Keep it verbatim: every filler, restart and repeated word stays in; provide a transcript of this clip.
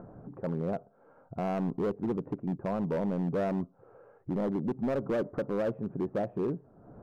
coming out. Um, yeah, it's a bit of a ticking time bomb, and um, you know, with not a great preparation for this Ashes,